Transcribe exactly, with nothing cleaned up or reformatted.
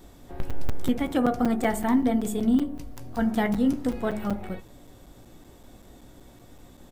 Kita coba pengecasan dan di sini on charging to port output.